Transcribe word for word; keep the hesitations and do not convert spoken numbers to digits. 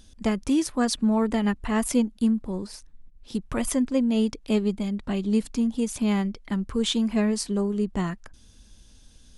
That this was more than a passing impulse, he presently made evident by lifting his hand and pushing her slowly back.